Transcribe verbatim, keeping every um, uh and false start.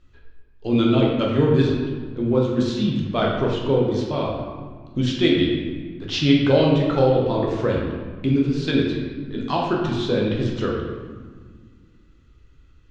On the night of your visit, it was received by Proscovi's father, who stated that she had gone to call upon a friend in the vicinity and offered to send his turkey.